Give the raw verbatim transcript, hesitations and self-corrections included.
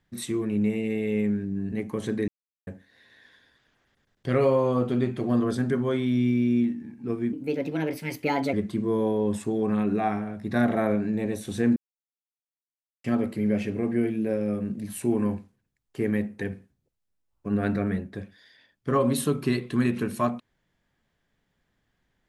lezioni né, né cose del genere. Però ti ho detto, quando per esempio poi lo vi- Vedo tipo una persona in spiaggia che tipo suona la chitarra, ne resto sempre affascinato perché mi piace proprio il, il suono che emette fondamentalmente. Però visto che tu mi hai detto il fatto